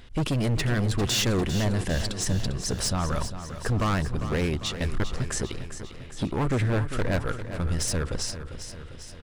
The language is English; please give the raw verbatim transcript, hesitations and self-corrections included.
speaking in terms which showed manifest symptoms of sorrow, combined with rage and perplexity. He ordered her forever from his service.